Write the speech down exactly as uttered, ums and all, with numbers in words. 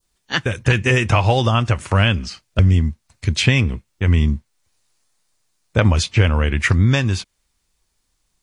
to, to, to hold on to friends. I mean, ka-ching. I mean, that must generate a tremendous